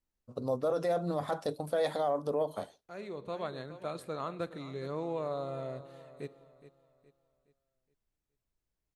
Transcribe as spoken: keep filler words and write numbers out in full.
النضارة دي قبل ما حتى يكون في أي حاجة على أرض الواقع. ايوه طبعا، يعني انت اصلا عندك اللي هو